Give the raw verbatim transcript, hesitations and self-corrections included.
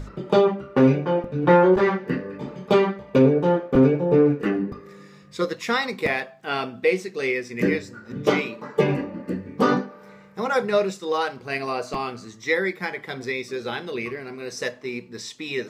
So the China Cat um, basically is, you know, here's the G. And what I've noticed a lot in playing a lot of songs is Jerry kind of comes in, he says, I'm the leader, and I'm going to set the, the speed of the